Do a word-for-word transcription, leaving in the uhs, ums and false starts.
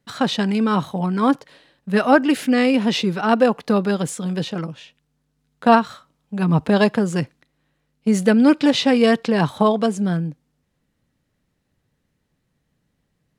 השנים האחרונות, ועוד לפני השבעה באוקטובר עשרים ושלוש. כך גם הפרק הזה. הזדמנות לשייט לאחור בזמן.